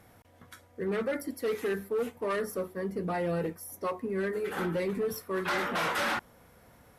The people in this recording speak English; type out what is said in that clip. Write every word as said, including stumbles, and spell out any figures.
Remember to take your full course of antibiotics, stopping early and dangerous for your health.